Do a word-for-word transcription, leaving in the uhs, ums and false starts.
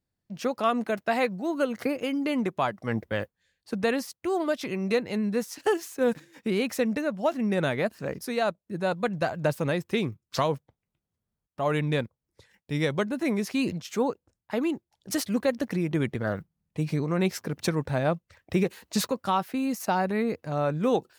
जो काम करता है गूगल के इंडियन डिपार्टमेंट में. So there is too much Indian in this. एक sentence में बहुत Indian आ गया. Right. So yeah, that, but that, that's a nice thing. Proud, proud Indian. ठीक है. But the thing is कि जो, I mean, just look at the creativity, man. ठीक है. उन्होंने एक scripture उठाया. ठीक है. जिसको काफी सारे uh, लोग